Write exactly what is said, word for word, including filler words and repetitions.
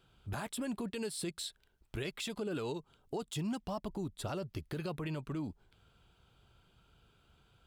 batsman కొట్టిన six ప్రేక్షకులలో ఓ చిన్న పాపకు చాలా దగ్గరగా పడినప్పుడు